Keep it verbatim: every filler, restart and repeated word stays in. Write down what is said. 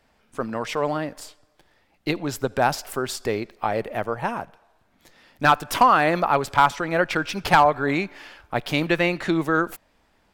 from North Shore Alliance. It was the best first date I had ever had. Now, at the time, I was pastoring at our church in Calgary. I came to Vancouver.